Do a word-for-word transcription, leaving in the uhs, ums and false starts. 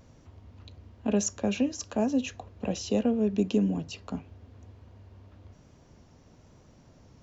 расскажи сказочку про серого бегемотика